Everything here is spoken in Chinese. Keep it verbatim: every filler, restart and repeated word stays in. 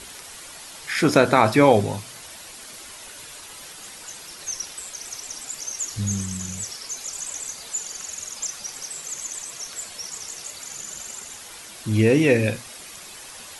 是在大叫吗？嗯。爷爷